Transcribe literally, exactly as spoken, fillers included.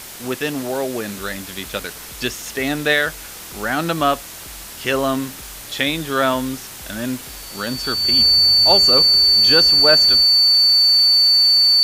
within whirlwind range of each other. Just stand there, round them up, kill them, change realms, and then rinse, repeat. Also, just west of